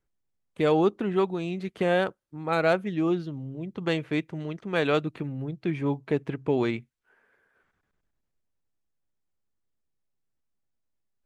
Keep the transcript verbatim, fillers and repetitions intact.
que é outro jogo indie que é maravilhoso, muito bem feito, muito melhor do que muito jogo que é triplo A.